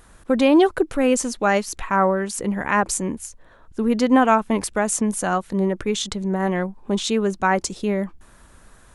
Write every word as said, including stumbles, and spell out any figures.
For Daniel could praise his wife's powers in her absence, though he did not often express himself in an appreciative manner when she was by to hear.